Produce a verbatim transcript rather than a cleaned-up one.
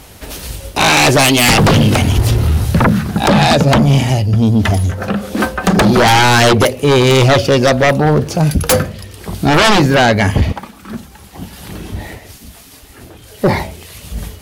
Ez a nyelv mindenit. Ez a nyelv mindenit. Jaj, de éhes ez a babóca. Na, van is, drágám? Jaj.